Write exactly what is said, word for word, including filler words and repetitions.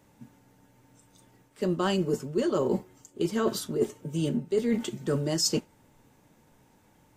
Combined with willow, it helps with the embittered domestic